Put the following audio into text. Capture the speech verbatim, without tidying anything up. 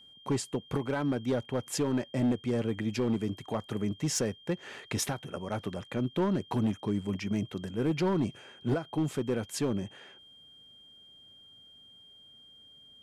questo programma di attuazione N P R Grigioni ventiquattro ventisette, che è stato elaborato dal Cantone con il coinvolgimento delle regioni, la Confederazione